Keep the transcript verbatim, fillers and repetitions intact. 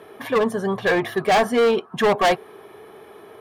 Influences include Fugazi, Jawbreaker,